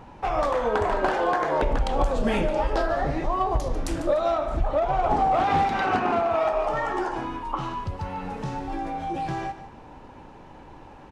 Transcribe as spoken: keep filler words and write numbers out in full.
Watch me.